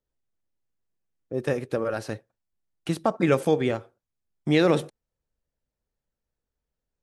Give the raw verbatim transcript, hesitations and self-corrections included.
Esta, esta me la sé. ¿Qué es papilofobia? Miedo a los...